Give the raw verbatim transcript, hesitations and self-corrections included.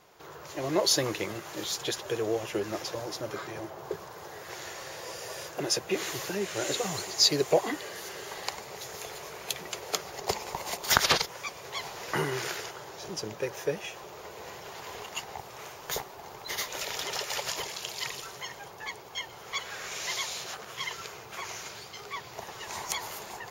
Yeah, I'm not sinking, it's just a bit of water in, that's all, it's no big deal. And it's a beautiful day for it as well, you can see the bottom. Seen some big fish.